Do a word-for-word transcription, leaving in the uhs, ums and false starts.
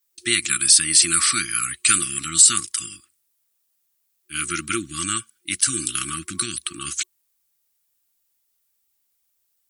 speglade sig i sina sjöar, kanaler och salthav. Över broarna, i tunnlarna och på gatorna